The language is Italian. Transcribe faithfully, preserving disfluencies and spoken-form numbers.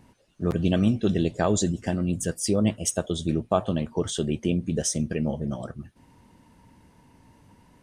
L'ordinamento delle cause di canonizzazione è stato sviluppato nel corso dei tempi da sempre nuove norme.